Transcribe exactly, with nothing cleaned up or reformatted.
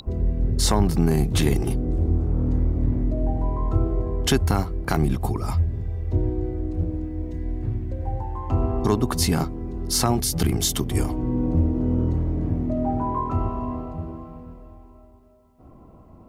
Sądny dzień. Czyta Kamil Kula. Produkcja Soundstream Studio.